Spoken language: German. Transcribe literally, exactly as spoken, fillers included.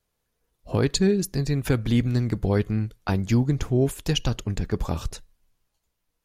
Heute ist in den verbliebenen Gebäuden ein Jugendhof der Stadt untergebracht.